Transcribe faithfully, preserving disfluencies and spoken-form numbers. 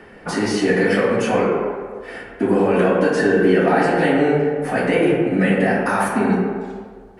Til cirka klokken tolv. Du kan holde dig opdateret via rejseplanen fra i dag, mandag aften.